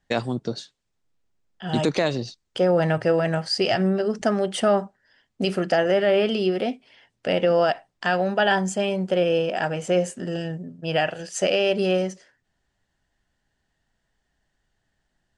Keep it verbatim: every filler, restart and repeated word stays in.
queda juntos. ¿Y Ay, tú qué haces? qué bueno, qué bueno. Sí, a mí me gusta mucho disfrutar del aire libre, pero ha- hago un balance entre a veces l- mirar series.